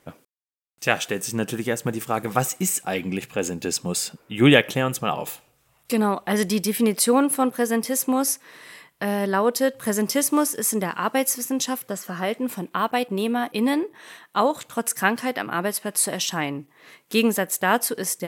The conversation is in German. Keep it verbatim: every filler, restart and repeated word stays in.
Ja. Tja, stellt sich natürlich erstmal die Frage, was ist eigentlich Präsentismus? Julia, klär uns mal auf. Genau, also die Definition von Präsentismus äh, lautet, Präsentismus ist in der Arbeitswissenschaft das Verhalten von ArbeitnehmerInnen, auch trotz Krankheit am Arbeitsplatz zu erscheinen. Gegensatz dazu ist der